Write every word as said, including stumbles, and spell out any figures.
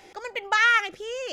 ก็มันเป็นบ้าไงพี่